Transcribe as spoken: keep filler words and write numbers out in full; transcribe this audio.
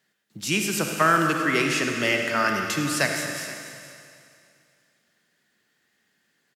Jesus affirmed the creation of mankind in two sexes.